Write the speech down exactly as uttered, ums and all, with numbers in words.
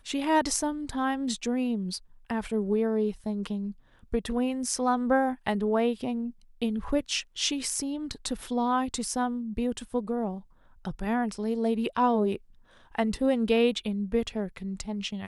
She had sometimes dreams, after weary thinking, between slumber and waking, in which she seemed to fly to some beautiful girl, apparently Lady Aoi, and to engage in bitter contention